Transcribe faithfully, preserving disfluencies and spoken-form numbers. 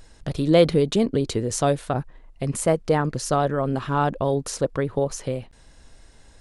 But he led her gently to the sofa and sat down beside her on the hard old slippery horsehair.